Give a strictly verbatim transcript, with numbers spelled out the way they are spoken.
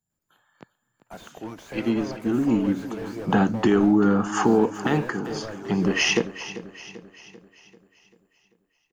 It is believed that there were four anchors in the ship.